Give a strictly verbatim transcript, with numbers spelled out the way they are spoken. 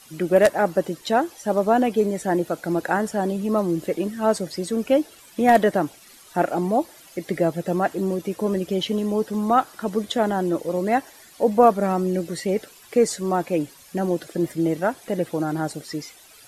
Dugara dhaabbatichaa sababa nageenya isaaniif akka maqaan isaanii himamuun fedhin haasofsiisuun keenya ni yaadatama. Har'a immoo itti gaafatamaa dhimmoota kominikeeshinii mootummaa kan bulchaa naannoo Oromiyaa obbo Abrahaam Nuguseetu keessummaa keenya namoota Finfinneerraa telefoonaan haasofsiise.